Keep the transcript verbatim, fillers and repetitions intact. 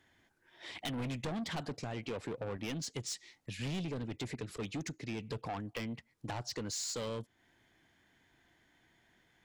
And when you don't have the clarity of your audience, it's really going to be difficult for you to create the content that's going to serve